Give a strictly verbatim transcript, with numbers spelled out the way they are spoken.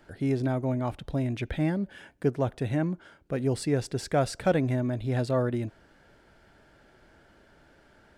He is now going off to play in Japan. Good luck to him, but you'll see us discuss cutting him, and he has already